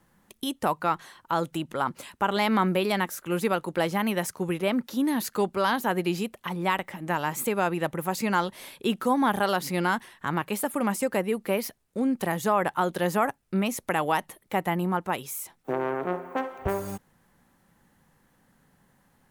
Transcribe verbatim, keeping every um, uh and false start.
i toca el tible. Parlem amb ell en exclusiva al Coplejant i descobrirem quines coples ha dirigit al llarg de la seva vida professional i com es relaciona amb aquesta formació que diu que és un tresor, el tresor més preuat que tenim al país.